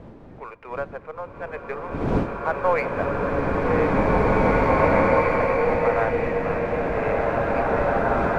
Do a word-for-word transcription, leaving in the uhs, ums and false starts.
κουλτούρα θα φαινόταν εντελώς ανόητα.